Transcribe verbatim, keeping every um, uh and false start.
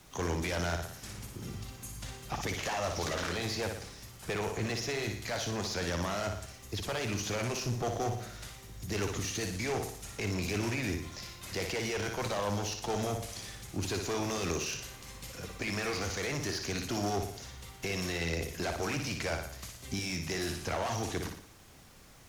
colombiana afectada por la violencia, pero en este caso nuestra llamada es para ilustrarnos un poco de lo que usted vio en Miguel Uribe, ya que ayer recordábamos cómo usted fue uno de los primeros referentes que él tuvo en eh, la política y del trabajo que